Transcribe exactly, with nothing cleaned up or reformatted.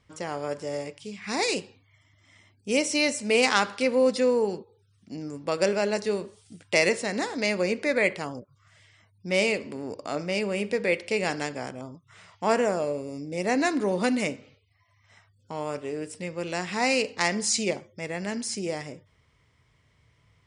आवाज़ आया कि हाय, यस यस मैं आपके वो जो बगल वाला जो टेरेस है ना, मैं वहीं पे बैठा हूँ। मैं मैं वहीं पे बैठ के गाना गा रहा हूँ और मेरा नाम रोहन है। और उसने बोला हाय, आई एम सिया, मेरा नाम सिया है।